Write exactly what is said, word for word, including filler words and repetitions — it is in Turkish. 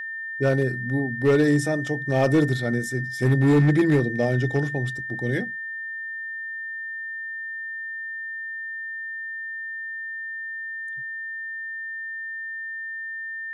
Yani bu böyle insan çok nadirdir. Hani se- senin bu yönünü bilmiyordum. Daha önce konuşmamıştık bu konuyu.